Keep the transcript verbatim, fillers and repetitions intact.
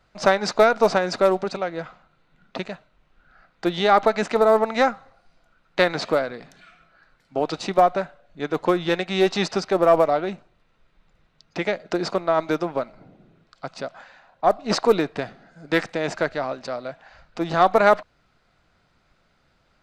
Sine square, तो sine square ऊपर चला गया, ठीक है। तो ये आपका किसके बराबर बन गया, टेन स्क्वायर है। बहुत अच्छी बात है, ये देखो यानी कि ये चीज तो इसके बराबर आ गई, ठीक है। तो इसको नाम दे दो वन। अच्छा अब इसको लेते हैं, देखते हैं इसका क्या हाल चाल है। तो यहाँ पर है आप